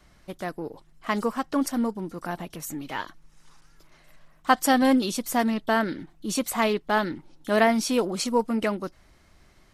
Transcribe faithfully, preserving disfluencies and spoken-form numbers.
했다고 한국합동참모본부가 밝혔습니다. 합참은 이십삼일 밤, 이십사일 밤 열한 시 오십오 분경부터